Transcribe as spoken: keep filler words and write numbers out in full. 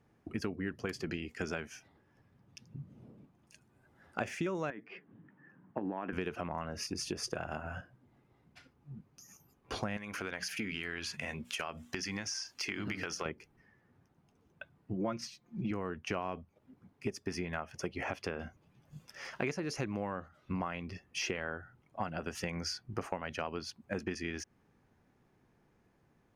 it's a weird place to be because I've, I feel like a lot of it, if I'm honest, is just uh, planning for the next few years and job busyness too, mm-hmm. because like once your job gets busy enough, it's like you have to, I guess I just had more mind share on other things before my job was as busy as